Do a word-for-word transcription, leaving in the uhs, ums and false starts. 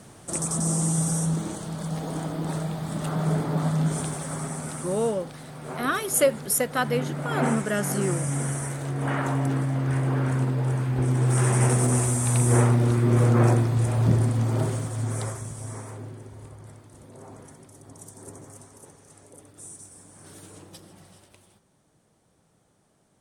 Oh. Ai, você tá desde quando no Brasil?